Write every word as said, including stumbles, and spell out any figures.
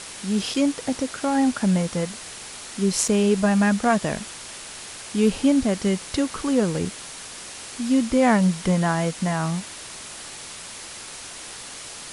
You hint at a crime committed, you say, by my brother. You hint at it too clearly. You daren't deny it now.